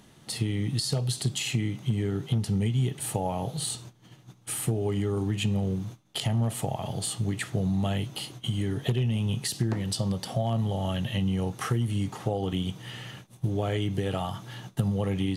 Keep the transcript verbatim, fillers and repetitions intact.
to substitute your intermediate files for your original camera files, which will make your editing experience on the timeline and your preview quality way better than what it is